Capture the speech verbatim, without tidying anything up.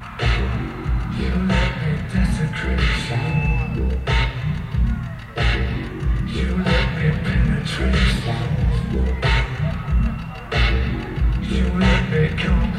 You let me desecrate you. You let me penetrate you. You let me come